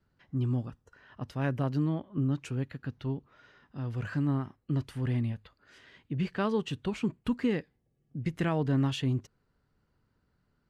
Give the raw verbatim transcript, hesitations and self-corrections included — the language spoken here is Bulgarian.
Не могат. А това е дадено на човека като а, върха на, на творението. И бих казал, че точно тук е, би трябвало да е нашия интерес.